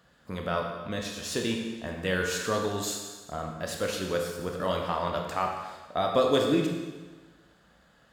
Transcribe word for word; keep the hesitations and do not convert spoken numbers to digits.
about Manchester City and their struggles, um, especially with, with Erling Haaland up top. Uh, but with Leeds